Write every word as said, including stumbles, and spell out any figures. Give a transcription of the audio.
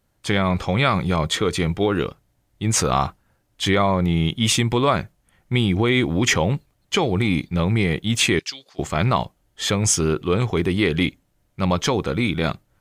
这样同样要彻见般若。因此啊，只要你一心不乱，密威无穷，咒力能灭一切诸苦烦恼、生死轮回的业力，那么咒的力量